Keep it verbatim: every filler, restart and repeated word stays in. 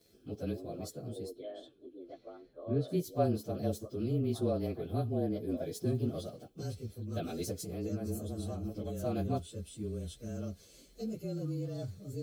mutta nyt valmistaudun siis tulossa. Myös Fitch-painosta on ehostettu niin visuaalien kuin hahmojen ja ympäristöjenkin osalta. Tämän lisäksi ensimmäisen osan hahmot ovat saaneet